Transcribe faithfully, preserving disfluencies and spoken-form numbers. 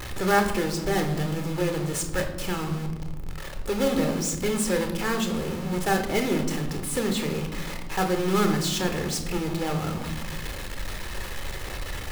The rafters bend under the weight of this brick kiln. The windows, inserted casually, without any attempt at symmetry, have enormous shutters painted yellow.